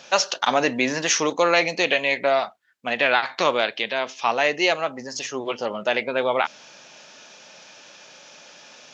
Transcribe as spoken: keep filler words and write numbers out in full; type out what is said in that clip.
just আমাদের বিজনেসটা শুরু করার আগে কিন্তু এটা নিয়ে একটা মানে এটা রাখতে হবে আর কি, এটা ফালাই দিয়ে আমরা বিজনেসটা শুরু করতে পারবো না, তাহলে কিন্তু দেখবো আবার